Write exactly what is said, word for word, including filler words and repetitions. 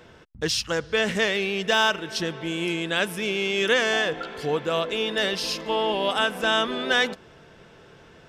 عشق به حیدر چه بی نظیره، خدا این عشق و ازم نگیره.